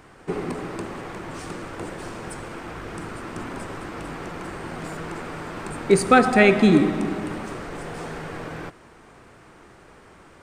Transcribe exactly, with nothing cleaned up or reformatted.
स्पष्ट है कि